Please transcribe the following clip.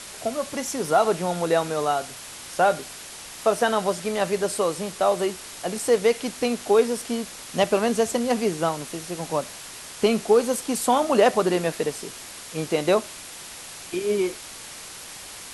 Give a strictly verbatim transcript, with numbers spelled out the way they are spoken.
como eu precisava de uma mulher ao meu lado, sabe? Você fala assim, ah, não, vou seguir minha vida sozinho e tal. Aí, ali você vê que tem coisas que, né, pelo menos essa é a minha visão, não sei se você concorda. Tem coisas que só uma mulher poderia me oferecer, entendeu? E